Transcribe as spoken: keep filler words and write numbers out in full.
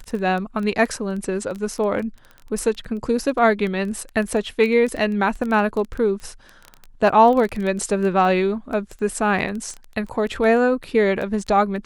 to them on the excellences of the sword, with such conclusive arguments and such figures and mathematical proofs that all were convinced of the value of the science, and Corchuelo, cured of his dogmatism,